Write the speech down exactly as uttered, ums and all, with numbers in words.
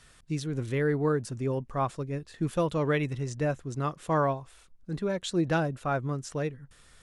These were the very words of the old profligate, who felt already that his death was not far off, and who actually died five months later.